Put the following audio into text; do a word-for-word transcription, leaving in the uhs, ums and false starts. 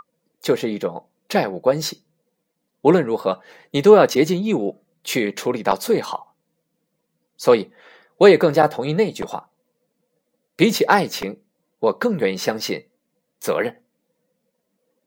就是一种债务关系。无论如何，你都要竭尽义务去处理到最好。所以，我也更加同意那句话：比起爱情，我更愿意相信责任。